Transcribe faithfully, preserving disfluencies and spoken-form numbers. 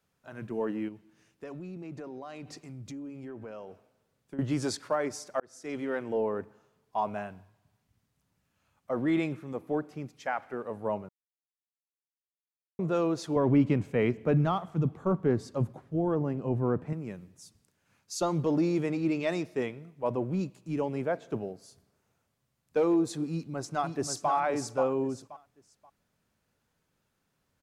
and adore you, that we may delight in doing your will. Through Jesus Christ, our Savior and Lord. Amen. A reading from the fourteenth chapter of Romans. From those who are weak in faith, but not for the purpose of quarreling over opinions. Some believe in eating anything, while the weak eat only vegetables. Those who eat must not, eat despise, must not despise those